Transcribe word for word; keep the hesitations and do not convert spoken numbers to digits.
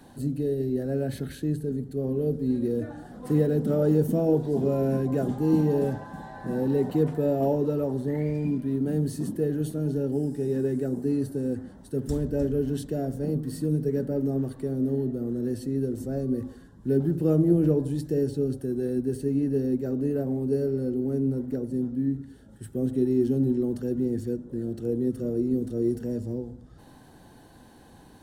Il y a la chercher cette victoire-là, puis il allait travailler fort pour euh, garder euh, euh, l'équipe euh, hors de leur zone, puis même si c'était juste un zéro, qu'il allait garder ce pointage-là jusqu'à la fin, puis si on était capable d'en marquer un autre, ben, on allait essayer de le faire, mais le but premier aujourd'hui, c'était ça, c'était de, d'essayer de garder la rondelle loin de notre gardien de but. Puis je pense que les jeunes, ils l'ont très bien fait, ils ont très bien travaillé, ils ont travaillé très fort.